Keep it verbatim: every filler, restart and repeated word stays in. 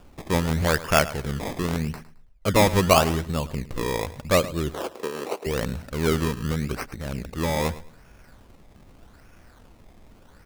Roman hair crackled and screamed. Above her body was melting pearl. About Ruth's skin, a radiant nimbus began to glow.